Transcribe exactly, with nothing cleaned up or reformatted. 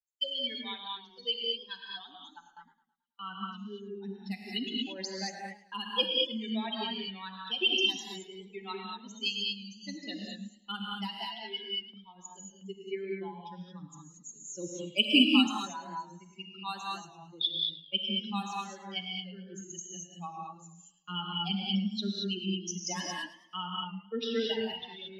still in your body, you're still able to pass it on to someone um, through undetected intercourse, but um, if it's in your body and you're not getting tested, if you're not noticing symptoms, um, that bacteria can cause some severe long-term consequences. So it can cause paralysis, it can cause lung vision, it can cause heart and nervous system problems, um, and, and certainly lead to death. Um, for sure, that bacteria